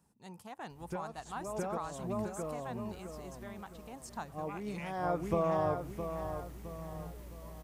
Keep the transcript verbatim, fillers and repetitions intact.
And Kevin will find that most Ducks, surprising welcome. because Kevin is, is very much against TOFA. Uh, we have, uh, we have uh, uh,